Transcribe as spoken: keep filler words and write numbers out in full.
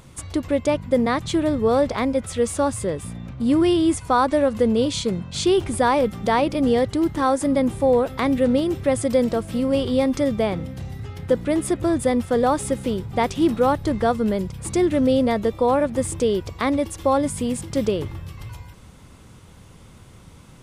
to protect the natural world and its resources. U A E's father of the nation, Sheikh Zayed, died in year two thousand four and remained president of U A E until then. The principles and philosophy that he brought to government still remain at the core of the state and its policies today.